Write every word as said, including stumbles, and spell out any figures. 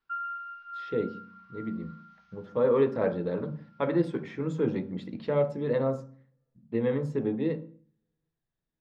şey, ne bileyim, mutfağı öyle tercih ederdim. Ha bir de sö- şunu söyleyecektim, işte iki artı bir en az dememin sebebi